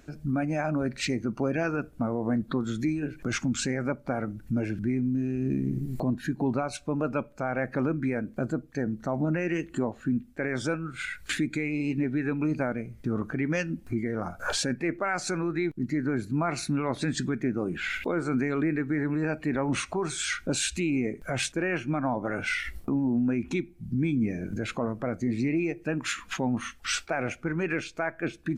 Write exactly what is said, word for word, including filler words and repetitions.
De manhã à noite, cheio de poeirada, tomava banho todos os dias, depois comecei a adaptar-me, mas vi-me com dificuldades para me adaptar àquele ambiente. Adaptei-me de tal maneira que ao fim de três anos fiquei na vida militar. Tive o requerimento, fiquei lá. Assentei praça no dia vinte e dois de março de mil novecentos e cinquenta e dois. Depois andei ali na vida militar a tirar uns cursos, assistia às três manobras. Uma equipe minha da Escola Prática de Engenharia, tanques, fomos estar as primeiras estacas de